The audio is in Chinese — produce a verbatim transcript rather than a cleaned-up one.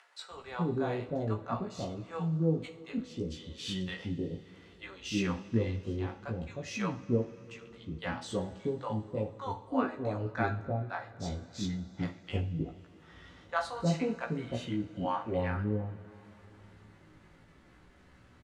塑料介基督教的信仰一定是真实的，因为上帝听甲救赎就伫耶稣基督的国外中间来进行显明。耶稣称家己是活命。